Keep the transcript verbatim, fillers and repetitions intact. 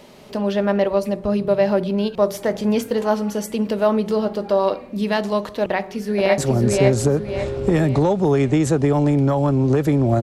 tomu, že máme rôzne pohybové hodiny. V podstate nestretla som sa s týmto veľmi dlho, toto divadlo, ktoré praktizuje. praktizuje, praktizuje. Globally, these are the only known living ones.